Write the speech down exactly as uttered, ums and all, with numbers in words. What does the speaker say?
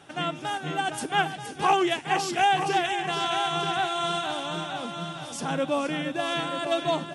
انا ملتمه پای عشق زینب سر باریده با